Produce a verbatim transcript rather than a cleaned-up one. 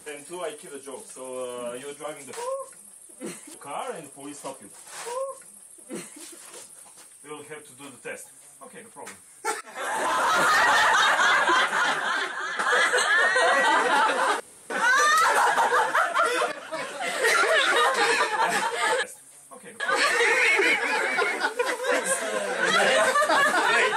And two, I kill the joke. So uh, you're driving the car and the police stop you. You'll have to do the test. Okay, no problem. Okay, no problem.